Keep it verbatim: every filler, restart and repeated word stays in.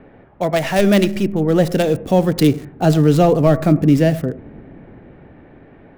or by how many people were lifted out of poverty as a result of our company's effort.